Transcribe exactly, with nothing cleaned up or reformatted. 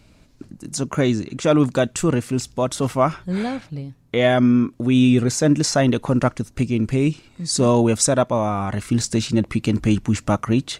It's so crazy. Actually, we've got two refill spots so far. Lovely. Um, we recently signed a contract with Pick n Pay. Mm-hmm. So we have set up our refill station at Pick n Pay Bushbuck Ridge.